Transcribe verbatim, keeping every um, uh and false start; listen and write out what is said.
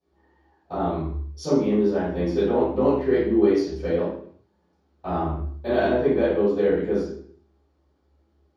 um, some game design things that don't don't create new ways to fail. Um, and, I- and I think that goes there because